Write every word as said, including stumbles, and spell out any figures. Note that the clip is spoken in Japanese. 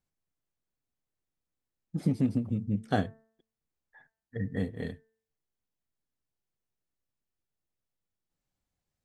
はい。ええ、ええ、ええ。